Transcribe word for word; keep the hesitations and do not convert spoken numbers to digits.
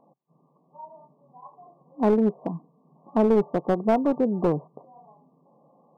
Алиса, Алиса, когда будет дождь?